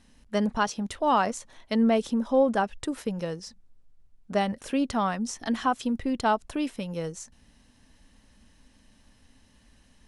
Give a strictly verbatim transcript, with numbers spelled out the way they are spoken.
Then pat him twice and make him hold up two fingers. Then three times and have him put up three fingers.